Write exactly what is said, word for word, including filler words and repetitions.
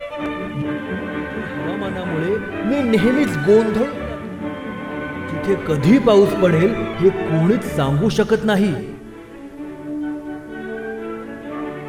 हवामानामुळे मी नेहमीच गोंधळ. तिथे कधी पाऊस पडेल हे कोणीच सांगू शकत नाही.